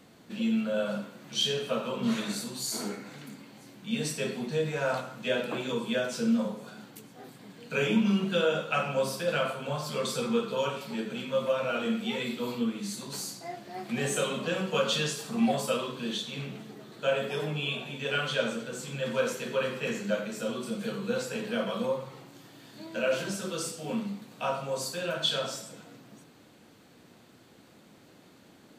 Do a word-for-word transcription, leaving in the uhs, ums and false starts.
Din jertfa Domnului Iisus este puterea de a trăi o viață nouă. Trăim încă atmosfera frumoaselor sărbători de primăvară ale învierii Domnului Iisus. Ne salutăm cu acest frumos salut creștin, care pe unii îi deranjează, că simt nevoia să te corecteze. Dacă îi saluți în felul ăsta, e treaba lor. Dar aș vrea să vă spun, atmosfera aceasta